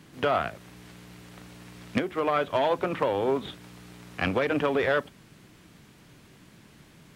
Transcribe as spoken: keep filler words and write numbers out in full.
dive. Neutralize all controls and wait until the airplane